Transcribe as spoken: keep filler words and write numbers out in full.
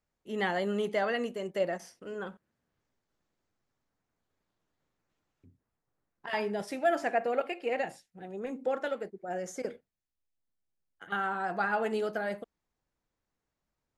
Y nada, y ni te habla ni te enteras. No. Ay, no, sí, bueno, saca todo lo que quieras. A mí me importa lo que tú puedas decir. Ah, vas a venir otra vez.